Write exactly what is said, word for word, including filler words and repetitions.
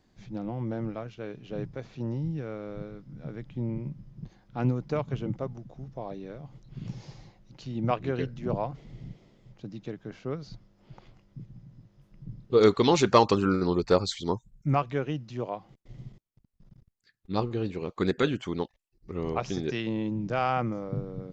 Finalement, même là, j'avais j'avais pas fini euh, avec une, un auteur que j'aime pas beaucoup par ailleurs, qui est Marguerite Ok. Duras. Ça dit quelque chose? Euh, comment? J'ai pas entendu le nom de l'auteur, excuse-moi. Marguerite Duras. Marguerite Duras. Connais pas du tout, non. J'ai Ah, aucune idée. c'était une dame. euh,